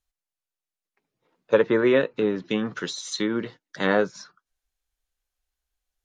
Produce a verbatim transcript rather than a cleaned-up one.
Pedophilia is being pursued as